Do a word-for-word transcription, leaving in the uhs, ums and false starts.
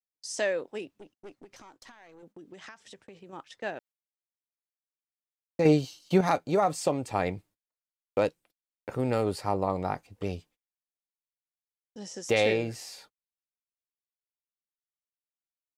So we, we, we, we can't tarry. We, we have to pretty much go. Hey, you have you have some time, but who knows how long that could be. This is days.